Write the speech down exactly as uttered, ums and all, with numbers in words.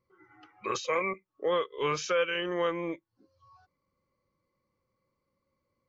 The sun was setting when